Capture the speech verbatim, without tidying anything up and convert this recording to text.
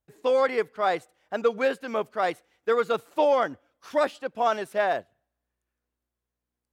authority of Christ and the wisdom of Christ, there was a thorn crushed upon his head.